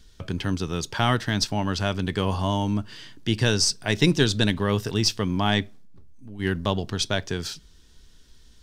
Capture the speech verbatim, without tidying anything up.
in terms of those power transformers having to go home, because I think there's been a growth, at least from my weird bubble perspective,